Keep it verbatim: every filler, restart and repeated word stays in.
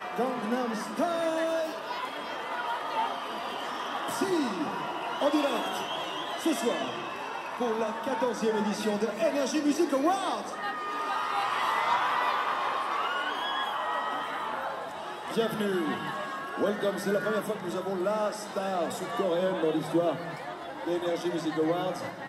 Gangnam Style. Si, en direct, ce soir, pour la quatorzième édition de Energy Music Awards. Bienvenue, welcome, c'est la première fois que nous avons la star sud-coréenne dans l'histoire d'Energy Music Awards.